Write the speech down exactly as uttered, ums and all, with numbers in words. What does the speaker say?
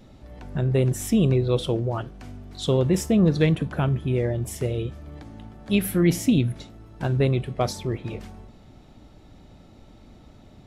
and then seen is also one. So this thing is going to come here and say if received, and then it will pass through here.